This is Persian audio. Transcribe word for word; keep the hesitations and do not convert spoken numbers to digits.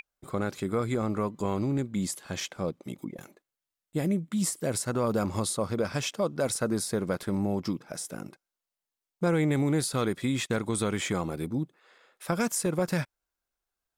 کند که گاهی آن را قانون بیست هشتاد میگویند. یعنی بیست درصد آدم‌ها صاحب هشتاد درصد ثروت موجود هستند. برای نمونه سال پیش در گزارشی آمده بود فقط ثروت